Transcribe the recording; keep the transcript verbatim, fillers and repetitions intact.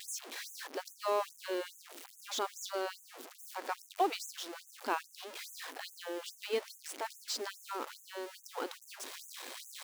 Dlatego y, uważam, że taka powieść stworzona w drukarni, żeby jednak stawić na, na tą edukację.